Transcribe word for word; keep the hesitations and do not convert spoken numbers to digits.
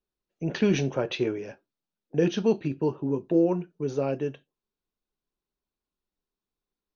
Inclusion criteria: notable people who were born, resided